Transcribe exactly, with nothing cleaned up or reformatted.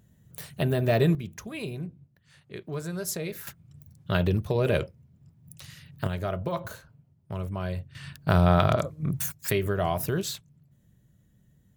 And then that in between, it was in the safe, and I didn't pull it out. And I got a book, one of my uh, favorite authors,